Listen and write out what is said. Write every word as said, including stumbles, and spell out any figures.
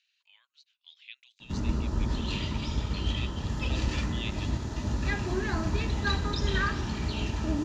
Arms, I'll handle those that give me pleasure. Those that my help.